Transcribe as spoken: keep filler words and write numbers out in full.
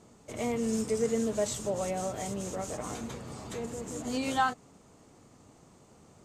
and dip it in the vegetable oil, and you rub it on. You do not